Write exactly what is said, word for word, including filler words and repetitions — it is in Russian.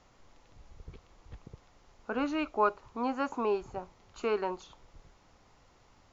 рыжий кот не засмейся челлендж